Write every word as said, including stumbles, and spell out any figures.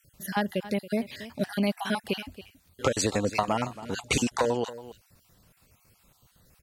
इजहार करते हुए उन्होंने कहा कि President Obama, the people